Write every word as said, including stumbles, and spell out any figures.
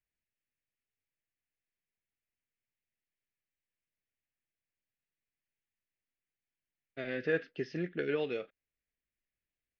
Evet, evet, kesinlikle öyle oluyor.